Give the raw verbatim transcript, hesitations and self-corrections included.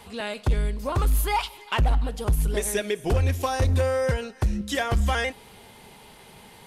Like you're in what I say, I got my just learn. Me say me bonafide girl, can't find